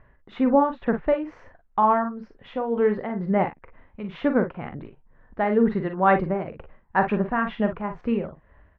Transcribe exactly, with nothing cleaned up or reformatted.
She washed her face, arms, shoulders, and neck in sugar candy, diluted in white of egg, after the fashion of Castile.